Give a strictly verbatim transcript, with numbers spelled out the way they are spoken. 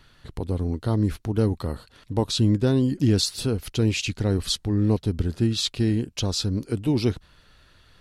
podarunkami w pudełkach. Boxing Day jest w części krajów wspólnoty brytyjskiej czasem dużych